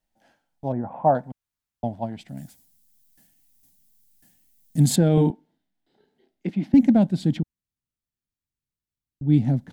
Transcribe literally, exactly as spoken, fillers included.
with all your heart, with all your strength. And so, if you think about the situation, we have